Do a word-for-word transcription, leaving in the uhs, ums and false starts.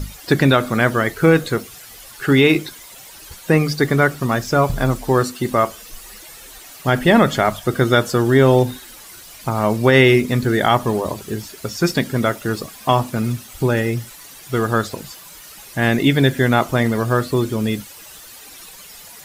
to conduct whenever I could, to create things to conduct for myself, and of course keep up my piano chops, because that's a real uh, way into the opera world, is assistant conductors often play the rehearsals. And even if you're not playing the rehearsals, you'll need